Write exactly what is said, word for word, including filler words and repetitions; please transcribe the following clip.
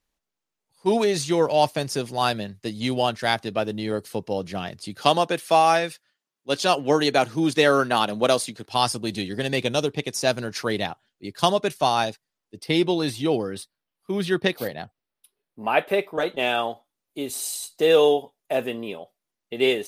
who is your offensive lineman that you want drafted by the New York Football Giants? You come up at five. Let's not worry about who's there or not and what else you could possibly do. You're going to make another pick at seven or trade out. But you come up at five. The table is yours. Who's your pick right now? My pick right now is still Evan Neal. It is.